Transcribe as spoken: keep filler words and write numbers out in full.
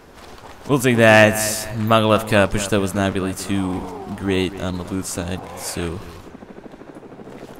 We'll take that. Magalevka pushed that was not really too great on Mabuth's side, so